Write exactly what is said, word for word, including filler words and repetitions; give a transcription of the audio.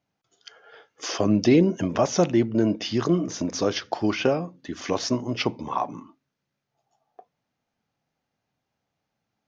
Von den im Wasser lebenden Tieren sind solche koscher, die Flossen und Schuppen haben.